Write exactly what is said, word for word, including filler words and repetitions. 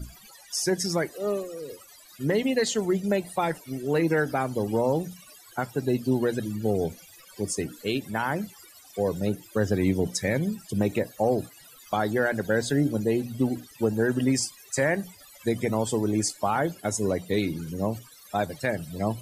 Six is like, ugh. Maybe they should remake five later down the road after they do Resident Evil, let's say eight, nine, or make Resident Evil ten to make it oh five year anniversary when they do when they release ten, they can also release five as a, like hey, you know, five and ten, you know.